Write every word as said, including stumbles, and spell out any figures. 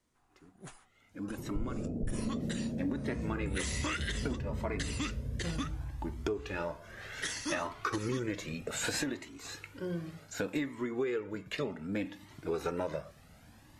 And we got some money. And with that money, we built our we built our our community facilities. Mm. So every whale we killed meant there was another